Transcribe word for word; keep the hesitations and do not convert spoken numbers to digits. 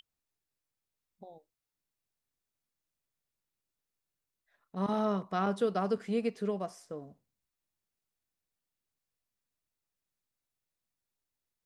어. 아, 맞아. 나도 그 얘기 들어봤어.